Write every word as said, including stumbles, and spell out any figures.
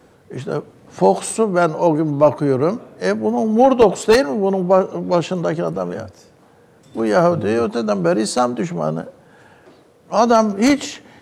İşte Fox'u ben o gün bakıyorum. E bunun Murdoch değil mi? Bunun başındaki adam ya. Bu Yahudi öteden beri İslam düşmanı. Adam hiç